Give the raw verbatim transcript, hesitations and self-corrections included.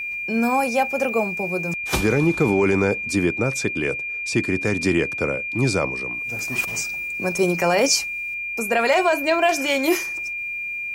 Но я по другому поводу. Вероника Волина, девятнадцать лет, секретарь директора, не замужем. Да, слушаю вас. Матвей Николаевич, поздравляю вас с днем рождения.